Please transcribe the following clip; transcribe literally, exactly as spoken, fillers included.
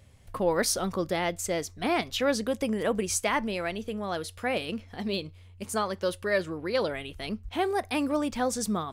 Of course, Uncle Dad says, "Man, sure is a good thing that nobody stabbed me or anything while I was praying. I mean, it's not like those prayers were real or anything." Hamlet angrily tells his mom,